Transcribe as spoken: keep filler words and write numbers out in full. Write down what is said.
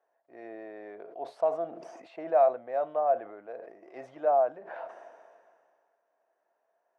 Eee, o sazın şeyli hâli, meyanlı hâli böyle, ezgili hâli